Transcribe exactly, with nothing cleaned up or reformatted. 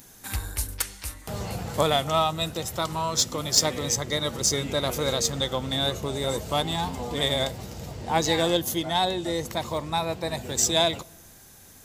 Hola, nuevamente estamos con Isaac Ben-Zaken, el presidente de la Federación de Comunidades Judías de España. Eh, ha llegado el final de esta jornada tan especial.